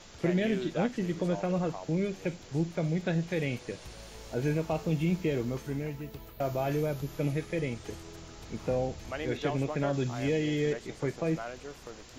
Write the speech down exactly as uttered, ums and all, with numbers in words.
Primeiro, de, antes de começar no rascunho, você busca muita referência. Às vezes eu passo um dia inteiro, meu primeiro dia de trabalho é buscando referência. Então, eu chego no final do dia e, e foi só isso.